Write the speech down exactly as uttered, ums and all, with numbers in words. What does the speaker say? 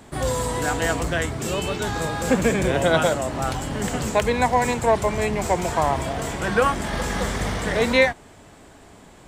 Laki ako guys. Tropa to, tropa. Tropa, tropa. Sabihin na ko ano yung tropa mo, yun yung kamukha mo. Hello? Eh, hindi.